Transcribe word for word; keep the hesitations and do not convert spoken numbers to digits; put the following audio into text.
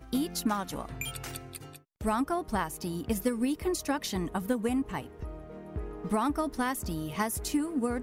each module. Bronchoplasty is the reconstruction of the windpipe. Bronchoplasty has two word